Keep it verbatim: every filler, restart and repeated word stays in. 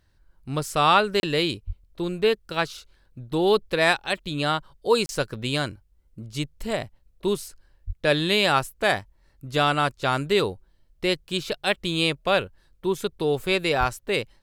मसाल दे लेई, तुं'दे कश दो-त्रै हट्टियां होई सकदियां न जित्थै तुस टल्लें आस्तै जाना चांह्‌दे ओ, ते किश हट्टियें पर तुस तोह्‌फे दे आस्तै